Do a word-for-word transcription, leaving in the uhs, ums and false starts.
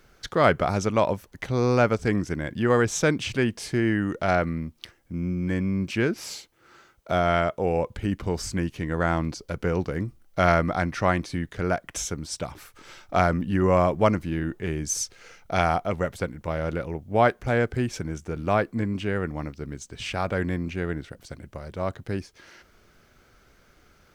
Described, but has a lot of clever things in it. You are essentially two um, ninjas uh, or people sneaking around a building um, and trying to collect some stuff. Um, you are one of you is uh, represented by a little white player piece and is the light ninja, and one of them is the shadow ninja and is represented by a darker piece.